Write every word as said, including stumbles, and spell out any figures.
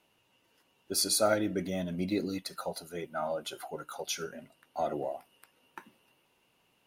The society began immediately to cultivate knowledge of horticulture in Ottawa.